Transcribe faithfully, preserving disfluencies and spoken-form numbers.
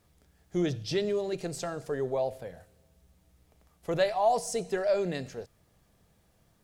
who is genuinely concerned for your welfare. For they all seek their own interest.